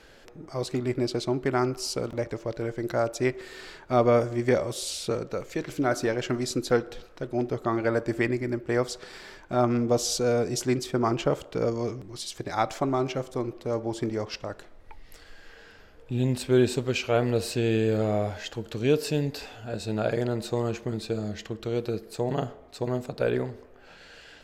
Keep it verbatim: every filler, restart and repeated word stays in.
ausgeglichene Saisonbilanz, leichter Vorteile für den K A C, aber wie wir aus der Viertelfinalserie schon wissen, zählt der Grunddurchgang relativ wenig in den Playoffs. Was ist Linz für Mannschaft, was ist für eine Art von Mannschaft und wo sind die auch stark? Linz würde ich so beschreiben, dass sie strukturiert sind, also in der eigenen Zone spielen sie eine strukturierte Zone, Zonenverteidigung.